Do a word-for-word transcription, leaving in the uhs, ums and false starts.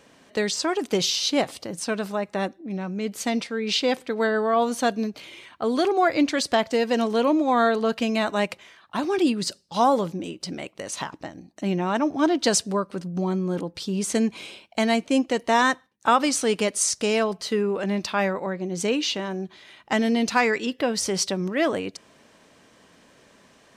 There's sort of this shift. It's sort of like that, you know, mid-century shift where we're all of a sudden a little more introspective and a little more looking at like, I want to use all of me to make this happen. You know, I don't want to just work with one little piece. And, and I think that that obviously gets scaled to an entire organization and an entire ecosystem, really.